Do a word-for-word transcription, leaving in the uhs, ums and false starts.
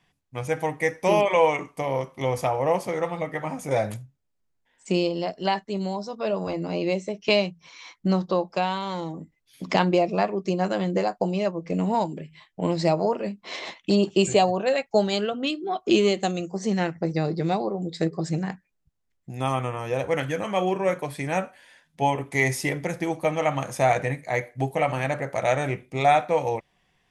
No sé por qué todo Sí, lo, todo lo sabroso y broma es lo que más hace daño. sí, la- lastimoso, pero bueno, hay veces que nos toca cambiar la rutina también de la comida, porque no es hombre, uno se aburre y, y se Sí. aburre de comer lo mismo y de también cocinar, pues yo, yo me aburro mucho de cocinar. No, no, no. Ya- bueno, yo no me aburro de cocinar porque siempre estoy buscando la, ma- o sea, tiene- hay- busco la manera de preparar el plato